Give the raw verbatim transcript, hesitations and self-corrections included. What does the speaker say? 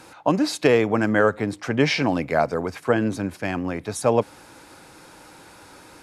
On this day, when Americans traditionally gather with friends and family to celebrate